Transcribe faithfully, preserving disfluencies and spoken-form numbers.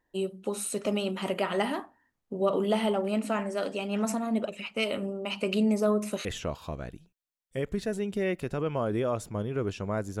بص تمام، هرجع لها واقول لها لو ينفع نزود، يعني مثلا هنبقى في حت- محتاجين نزود في اشراق خاوری. پیش از اینکه کتاب مائده آسمانی رو به شما عزیزان